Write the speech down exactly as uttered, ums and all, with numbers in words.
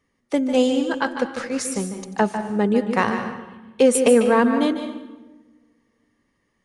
The name of the precinct of Manuka is a remnant